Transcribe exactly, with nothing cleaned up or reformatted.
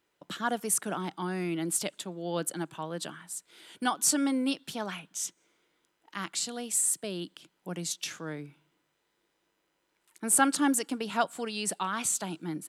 What part of this could I own and step towards and apologize? Not to manipulate, actually speak what is true. And sometimes it can be helpful to use I statements